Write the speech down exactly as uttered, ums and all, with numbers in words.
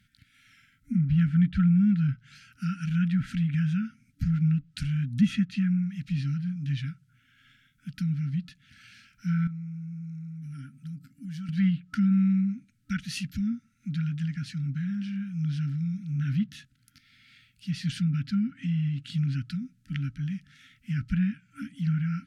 Bienvenue tout le monde à Radio Free Gaza pour notre dix-septième épisode déjà. Le temps va vite. Euh, voilà. Donc aujourd'hui, comme participant de la délégation belge, nous avons Navid qui est sur son bateau et qui nous attend pour l'appeler. Et après, il y aura